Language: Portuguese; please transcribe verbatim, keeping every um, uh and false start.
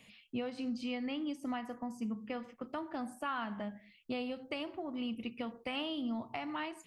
E hoje em dia nem isso mais eu consigo, porque eu fico tão cansada, e aí o tempo livre que eu tenho é mais